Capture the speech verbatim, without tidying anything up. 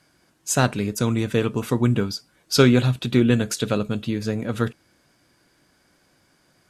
Sadly, it's only available for Windows, so you'll have to do Linux development using a virtual